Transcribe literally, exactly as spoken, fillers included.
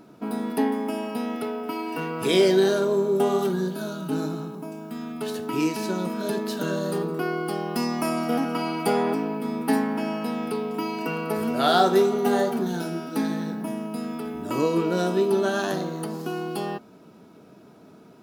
He never wanted her love, just a piece of her time. Loving right now and then, no loving life.